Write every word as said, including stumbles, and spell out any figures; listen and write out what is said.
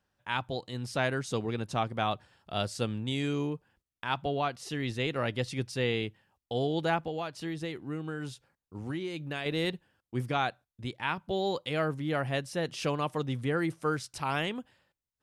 Apple Insider. So we're going to talk about uh, some new Apple Watch Series eight, or I guess you could say old Apple Watch Series eight rumors reignited. We've got the Apple A R V R headset shown off for the very first time.